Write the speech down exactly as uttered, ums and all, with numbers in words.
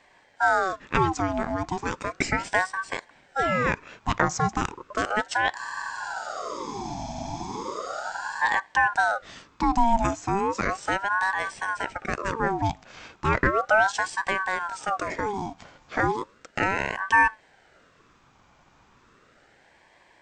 Uh, and then so I know what is like a curse or something. Yeah, that also that, that lecture. Do the lessons are seven lessons, I forgot that one bit. There are three just other than listen to Harry. Harry, uh,